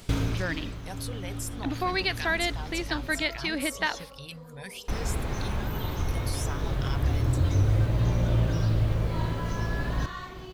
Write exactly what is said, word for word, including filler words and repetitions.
journey. Before we get started, please don't forget to hit that.